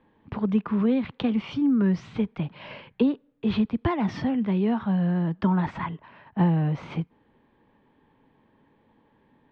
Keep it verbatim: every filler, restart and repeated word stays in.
pour découvrir quel film c'était. Et, et j'étais pas la seule d'ailleurs euh, dans la salle. Euh, c'est